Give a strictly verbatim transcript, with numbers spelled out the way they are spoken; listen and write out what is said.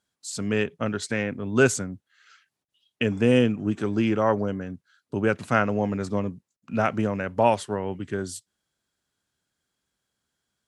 submit, understand, and listen. And then we could lead our women, but we have to find a woman that's going to not be on that boss role, because